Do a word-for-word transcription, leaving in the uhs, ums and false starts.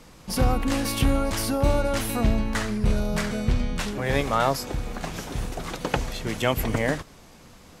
What do you think, Miles? Should we jump from here?